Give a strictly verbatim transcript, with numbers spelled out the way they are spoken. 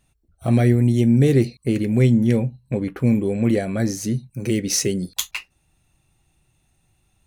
Amayuuni y'emmere erimu ennyo mu bitundu omuli amazzi ng'ebisenyi.